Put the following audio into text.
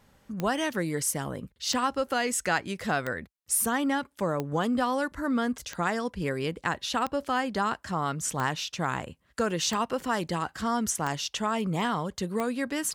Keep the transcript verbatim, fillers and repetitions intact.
Whatever you're selling, Shopify's got you covered. Sign up for a one dollar per month trial period at shopify.com slash try. Go to shopify.com slash try now to grow your business